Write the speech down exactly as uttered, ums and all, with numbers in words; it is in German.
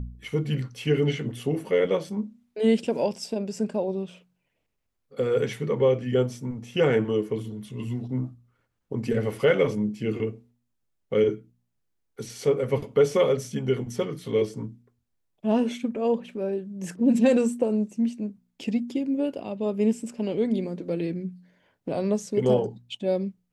Ich würde die Tiere nicht im Zoo freilassen. Nee, ich glaube auch, das wäre ein bisschen chaotisch. Äh, ich würde aber die ganzen Tierheime versuchen zu besuchen und die einfach freilassen, die Tiere. Weil es ist halt einfach besser, als die in deren Zelle zu lassen. Ja, das stimmt auch. Ich, weil es kann sein, dass es dann ziemlich einen Krieg geben wird, aber wenigstens kann dann irgendjemand überleben. Weil anders wird halt Genau. sterben.